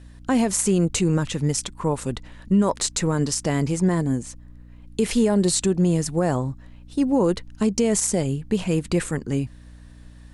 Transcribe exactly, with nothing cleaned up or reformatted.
I have seen too much of Mister Crawford not to understand his manners. If he understood me as well, he would, I dare say, behave differently.